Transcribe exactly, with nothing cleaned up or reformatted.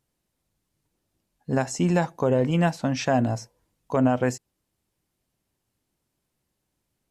Las islas coralinas son llanas, con arrecifes